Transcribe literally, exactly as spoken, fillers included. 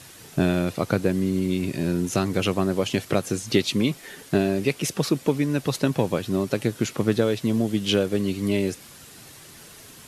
w Akademii zaangażowane właśnie w pracę z dziećmi, w jaki sposób powinny postępować? No, tak jak już powiedziałeś, nie mówić, że wynik nie jest